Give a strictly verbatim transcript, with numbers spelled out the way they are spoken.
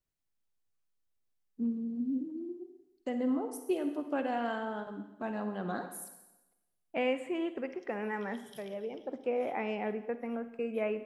Mm, ¿Tenemos tiempo para, para una más? Eh, sí, creo que con una más estaría bien porque eh, ahorita tengo que ya ir